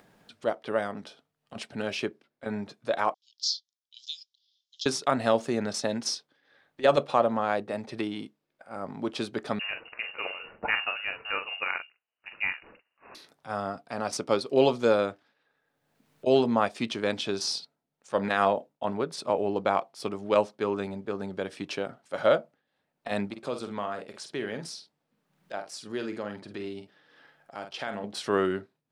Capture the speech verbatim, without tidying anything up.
wrapped around entrepreneurship and the outputs, which is unhealthy in a sense. The other part of my identity, um, which has become, uh, and I suppose all of the, all of my future ventures from now onwards are all about sort of wealth building and building a better future for her. And because of my experience, that's really going to be uh, channeled through